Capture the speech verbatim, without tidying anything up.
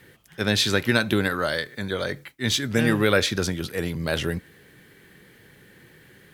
And then she's like, you're not doing it right. And you're like, and she, then you realize she doesn't use any measuring.